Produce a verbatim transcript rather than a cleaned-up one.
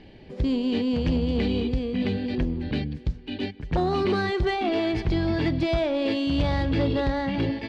All my ways to the day and the night,